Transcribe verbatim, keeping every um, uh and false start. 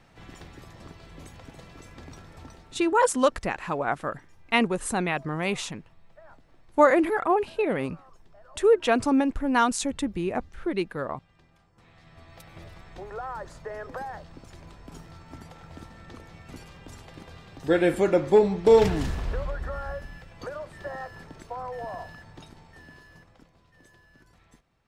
She was looked at, however, and with some admiration, for in her own hearing, two gentlemen pronounced her to be a pretty girl. We live, stand back. Ready for the boom boom. Silver drive, middle stack, far wall.